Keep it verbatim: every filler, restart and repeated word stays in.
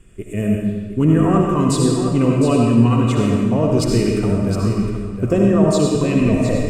And when you're on console, you know, one, you're monitoring all of this data coming down, but then you're also planning ahead.